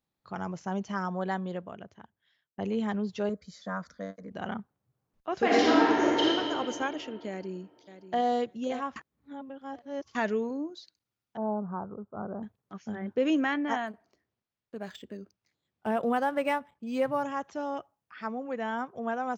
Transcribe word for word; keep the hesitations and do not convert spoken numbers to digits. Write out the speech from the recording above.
کنم، واسه همین تحملم میره بالاتر، ولی هنوز جای پیشرفت خیلی دارم. آفرین. چند وقت آب سرد شروع کردی؟ یه هفته هم بقدر. هر روز؟ هر روز آره. آفرین. ببین من ببخشید بگو. اومدم بگم یه بار حتی همون بودم، اومدم از